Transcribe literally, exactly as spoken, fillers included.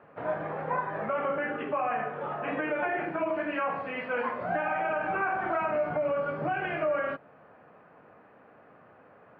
Number fifty-five, he's been the biggest talk in the off-season. Can I get a massive round of applause and plenty of noise?